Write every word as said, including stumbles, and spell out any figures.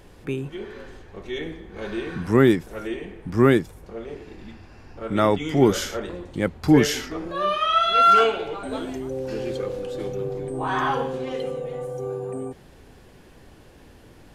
B. Okay. Breathe. Breathe. Now push. Yeah, push. Wow.